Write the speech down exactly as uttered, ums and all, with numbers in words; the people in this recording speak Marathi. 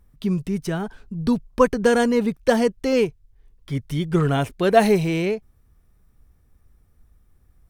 किंमतीच्या दुप्पट दराने विकताहेत ते. किती घृणास्पद आहे हे.